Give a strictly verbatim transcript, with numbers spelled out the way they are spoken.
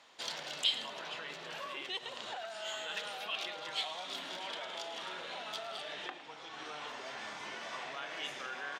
I'll portray that. Fucking good. A wacky burger.